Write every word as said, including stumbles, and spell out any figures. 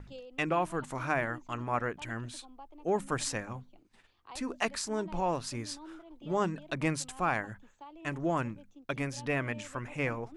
and offered for hire on moderate terms, or for sale, two excellent policies, one against fire and one against damage from hail